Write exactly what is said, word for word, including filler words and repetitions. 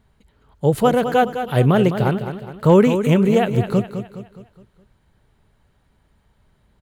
offer ᱟᱠᱟᱫ ᱟᱭᱢᱟ ᱞᱮᱠᱟᱱ ᱠᱟᱹᱣᱰᱤ ᱮᱢ ᱨᱮᱭᱟᱜ ᱵᱤᱠᱚᱞᱯᱚ